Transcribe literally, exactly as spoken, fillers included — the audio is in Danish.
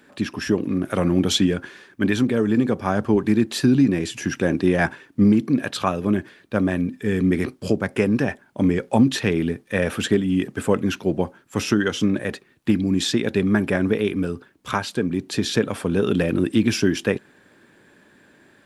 diskussionen, er der nogen, der siger. Men det, som Gary Lineker peger på, det er det tidlige Nazi-Tyskland. Det er midten af trediverne, da man øh, med propaganda og med omtale af forskellige befolkningsgrupper forsøger sådan at dæmonisere dem, man gerne vil af med, presse dem lidt til selv at forlade landet, ikke søge stat.